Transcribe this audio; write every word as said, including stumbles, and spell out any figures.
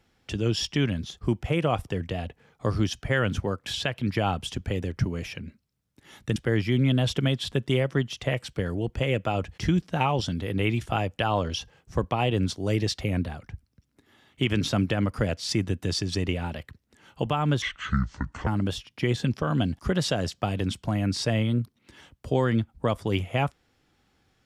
to those students who paid off their debt or whose parents worked second jobs to pay their tuition. The Taxpayers Union estimates that the average taxpayer will pay about two thousand eighty-five dollars for Biden's latest handout. Even some Democrats see that this is idiotic. Obama's chief economist Jason Furman criticized Biden's plan, saying, pouring roughly half